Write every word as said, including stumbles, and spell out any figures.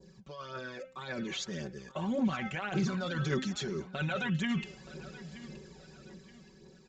but I understand it. Oh my God. He's another Dookie too. Another Dookie.